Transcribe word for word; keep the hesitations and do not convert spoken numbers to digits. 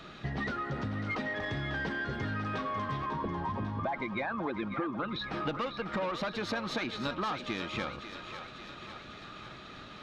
Back again with improvements, the boat that caused such a sensation at last year's show.